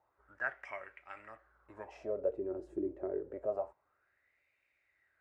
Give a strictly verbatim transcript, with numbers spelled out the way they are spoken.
that part I'm not even sure that, you know, I was feeling tired because of